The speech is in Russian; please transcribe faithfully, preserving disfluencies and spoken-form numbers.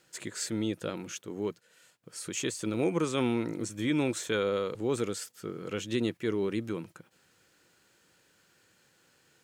СМИ, там, что вот существенным образом сдвинулся возраст рождения первого ребенка.